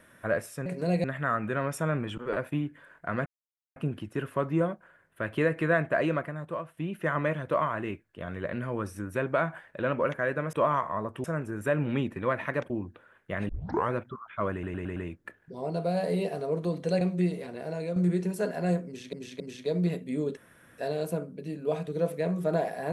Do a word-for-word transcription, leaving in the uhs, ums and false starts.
على اساس ان ان انا جا... إن احنا عندنا مثلا مش بيبقى فيه اماكن كتير فاضيه. فكده كده انت اي مكان هتقف فيه في عماير هتقع عليك، يعني لان هو الزلزال بقى اللي انا بقولك عليه ده مثلا تقع على طول، مثلا زلزال مميت اللي هو الحاجه بطول، يعني القاعده بتقع حواليك. ما هو انا بقى ايه، انا برضو قلت لك جنبي، يعني انا جنبي بيتي مثلا، انا مش مش مش جنبي بيوت، انا مثلا بيتي لوحده كده في جنب، فانا